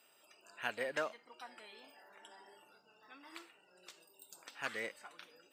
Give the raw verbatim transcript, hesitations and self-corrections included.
Hadek dok. Hadek.